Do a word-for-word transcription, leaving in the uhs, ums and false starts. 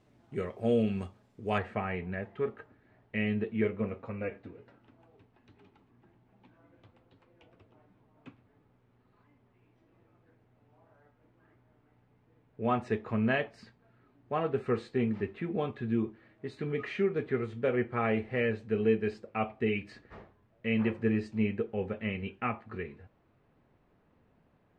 your home Wi-Fi network, and you're going to connect to it. Once it connects, one of the first things that you want to do is to make sure that your Raspberry Pi has the latest updates and if there is need of any upgrade.